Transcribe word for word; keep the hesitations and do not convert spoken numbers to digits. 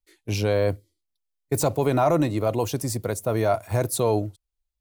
že keď sa povie Národné divadlo, všetci si predstavia hercov,